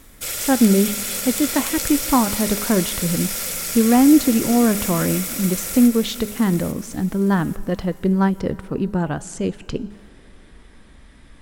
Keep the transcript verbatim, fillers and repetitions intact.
Suddenly, as if a happy thought had occurred to him, he ran to the oratory and extinguished the candles and the lamp that had been lighted for Ibarra's safety.